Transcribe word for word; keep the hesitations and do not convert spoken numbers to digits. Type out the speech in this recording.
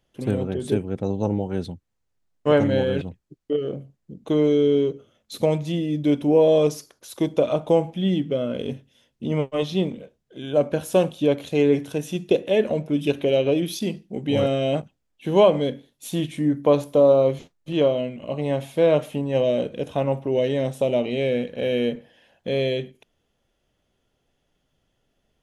Tout le C'est monde vrai, c'est vrai, tu as totalement raison. Ouais, Totalement mais je raison. trouve que, que ce qu'on dit de toi, ce, ce que tu as accompli, ben, et- imagine, la personne qui a créé l'électricité, elle, on peut dire qu'elle a réussi. Ou Ouais, bien, tu vois, mais si tu passes ta vie à, à rien faire, finir à être un employé, un salarié, et, et